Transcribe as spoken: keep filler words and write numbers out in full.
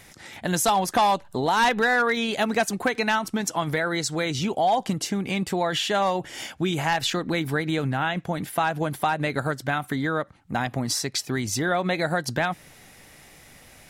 And the song was called Library. And we got some quick announcements on various ways you all can tune into our show. We have shortwave radio nine point five one five megahertz bound for Europe, nine point six three zero megahertz bound